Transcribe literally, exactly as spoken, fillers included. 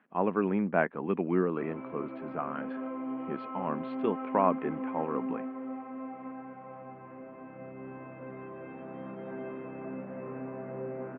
Oliver leaned back a little wearily and closed his eyes. His arms still throbbed intolerably.